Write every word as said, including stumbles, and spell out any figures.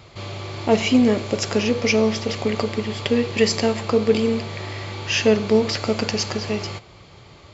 афина подскажи пожалуйста сколько будет стоить приставка блин sberbox как это сказать